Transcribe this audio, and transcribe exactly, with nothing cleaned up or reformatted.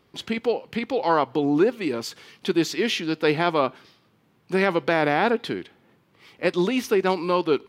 People, people are oblivious to this issue that they have a, they have a bad attitude. At least they don't know that